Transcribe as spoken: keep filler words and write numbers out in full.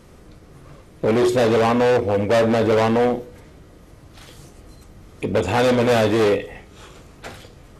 પોલીસના જવાનો, હોમગાર્ડના જવાનો એ બધાને મને આજે